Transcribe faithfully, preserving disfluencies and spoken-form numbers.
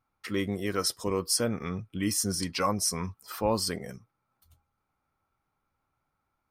Vorschlägen ihres Produzenten ließen sie Johnson vorsingen.